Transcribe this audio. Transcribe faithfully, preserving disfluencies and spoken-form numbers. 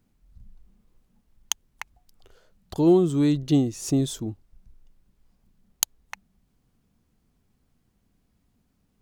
Tromzoi jin sensu.